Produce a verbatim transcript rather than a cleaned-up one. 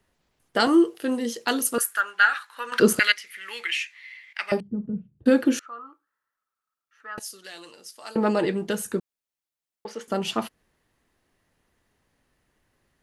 Dann finde ich, alles, was danach kommt, ist relativ logisch. Aber ich glaube, dass Türkisch schon schwer zu lernen ist. Vor allem, wenn man eben das gewöhnt ist, dann schafft